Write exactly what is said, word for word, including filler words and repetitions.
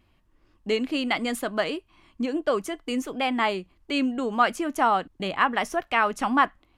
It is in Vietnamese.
Đến khi nạn nhân sập bẫy, những tổ chức tín dụng đen này tìm đủ mọi chiêu trò để áp lãi suất cao chóng mặt,